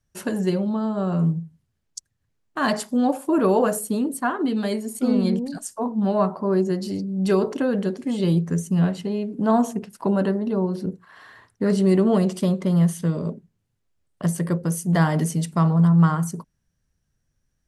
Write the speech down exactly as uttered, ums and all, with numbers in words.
fazer uma. Ah, tipo um ofurô, assim, sabe? Mas assim, ele Uhum. transformou a coisa de, de outro, de outro jeito, assim. Eu achei, nossa, que ficou maravilhoso. Eu admiro muito quem tem essa, essa capacidade, assim, de pôr a mão na massa